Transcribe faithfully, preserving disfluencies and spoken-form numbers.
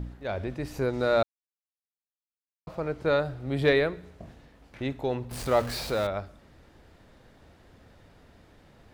Ja, dit is een uh, van het uh, museum. Hier komt straks uh,